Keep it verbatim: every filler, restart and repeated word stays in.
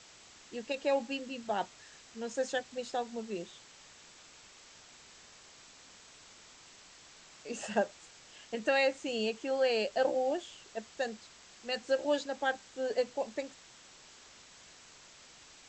E o que é que é o bibimbap? Não sei se já comeste alguma vez. Exato. Então é assim, aquilo é arroz, é, portanto, metes arroz na parte, é co- tem que